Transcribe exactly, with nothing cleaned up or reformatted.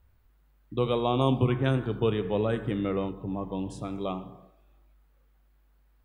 दोगा ल्हान भुरग्यांक बरी भलायकी मेळोवंक मागोंक सांगलां.